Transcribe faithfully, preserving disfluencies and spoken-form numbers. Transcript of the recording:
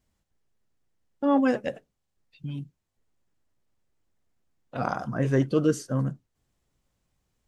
Não, mas, é, sim. Ah, mas aí todas são, né?